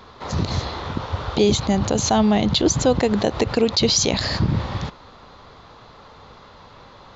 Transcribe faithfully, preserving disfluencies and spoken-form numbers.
песня то самое чувство когда ты круче всех